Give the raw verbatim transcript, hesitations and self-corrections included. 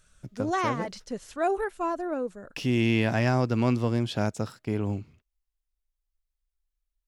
glad to throw her father over. כי היה עוד המון דברים שהיה צריך כאילו